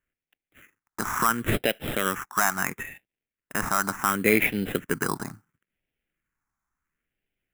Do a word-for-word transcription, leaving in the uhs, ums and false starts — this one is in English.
The front steps are of granite, as are the foundations of the building.